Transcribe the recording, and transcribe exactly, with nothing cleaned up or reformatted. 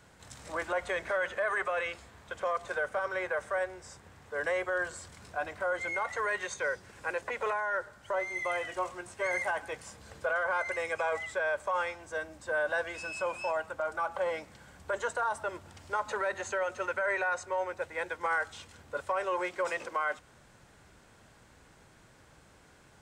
We'd like to encourage everybody to talk to their family, their friends, their neighbours, and encourage them not to register. And if people are frightened by the government scare tactics that are happening about uh, fines and uh, levies and so forth, about not paying, then just ask them not to register until the very last moment at the end of March, the final week going into March.